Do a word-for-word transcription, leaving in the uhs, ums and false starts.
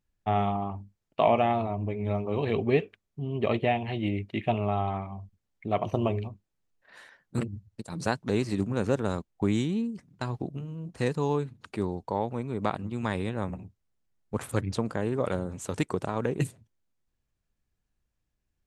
à, tỏ ra là mình là người có hiểu biết, ừ, giỏi giang hay gì, chỉ cần là là bản thân mình thôi. Ừ, cái cảm giác đấy thì đúng là rất là quý. Tao cũng thế thôi, kiểu có mấy người bạn như mày ấy là một phần trong cái gọi là sở thích của tao đấy.